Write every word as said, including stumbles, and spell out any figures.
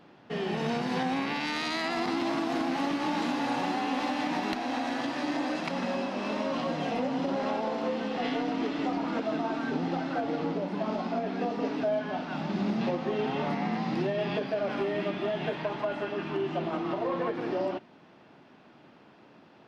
Così niente terrapieno, niente stampante in uscita, ma progressione.